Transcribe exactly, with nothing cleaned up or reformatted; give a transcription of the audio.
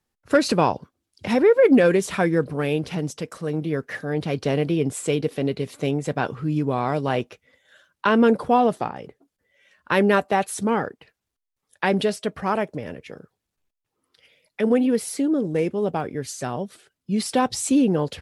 First of all, have you ever noticed how your brain tends to cling to your current identity and say definitive things about who you are, like, I'm unqualified, I'm not that smart, I'm just a product manager? And when you assume a label about yourself, you stop seeing alternatives.